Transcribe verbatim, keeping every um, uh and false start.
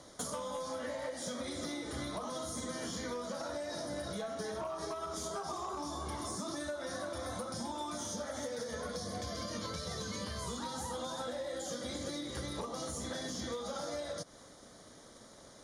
Slovo neće biti, odnosi me život dalje. Ja te volim, ali što volim, sudbina me da puša je. Sudbina slova neće biti, odnosi me život dalje.